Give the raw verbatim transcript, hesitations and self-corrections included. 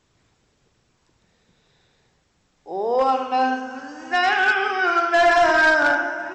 ونزلنا